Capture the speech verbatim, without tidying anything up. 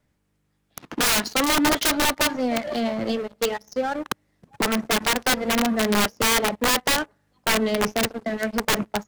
Bueno, somos muchos grupos de, eh, de investigación. Por nuestra parte tenemos la Universidad de La Plata con el Centro Tecnológico